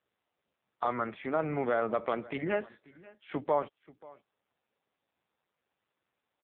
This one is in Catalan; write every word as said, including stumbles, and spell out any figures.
El mencionat model de plantilles suposa